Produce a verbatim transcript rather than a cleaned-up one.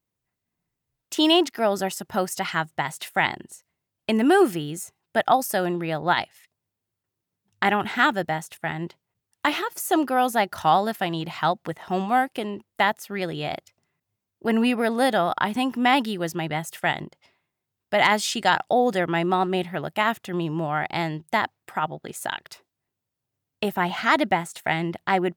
Teenage girls are supposed to have best friends. In the movies, but also in real life. I don't have a best friend. I have some girls I call if I need help with homework, and that's really it. When we were little, I think Maggie was my best friend. But as she got older, my mom made her look after me more, and that probably sucked. If I had a best friend, I would